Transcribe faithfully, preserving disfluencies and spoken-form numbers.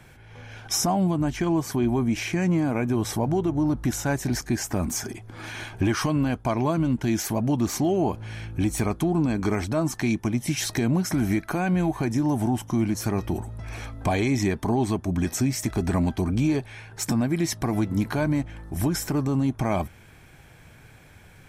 С самого начала своего вещания «Радио Свобода» было писательской станцией. Лишенная парламента и свободы слова, литературная, гражданская и политическая мысль веками уходила в русскую литературу. Поэзия, проза, публицистика, драматургия становились проводниками выстраданной правды.